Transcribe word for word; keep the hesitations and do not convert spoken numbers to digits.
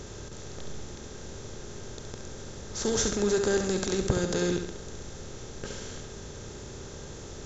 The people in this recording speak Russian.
слушать музыкальные клипы адель